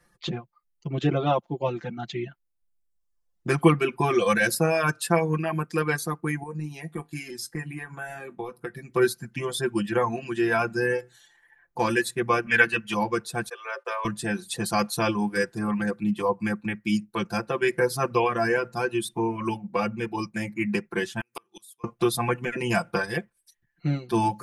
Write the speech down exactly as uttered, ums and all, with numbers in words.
अच्छे हो, तो मुझे लगा आपको कॉल करना चाहिए। बिल्कुल बिल्कुल। और ऐसा अच्छा होना मतलब ऐसा कोई वो नहीं है, क्योंकि इसके लिए मैं बहुत कठिन परिस्थितियों से गुजरा हूँ। मुझे याद है कॉलेज के बाद मेरा जब जॉब अच्छा चल रहा था और छः छः सात साल हो गए थे और मैं अपनी जॉब में अपने पीक पर था, तब एक ऐसा दौर आया था जिसको लोग बाद में बोलते हैं कि डिप्रेशन। उस वक्त तो समझ में नहीं आता है। हम्म। तो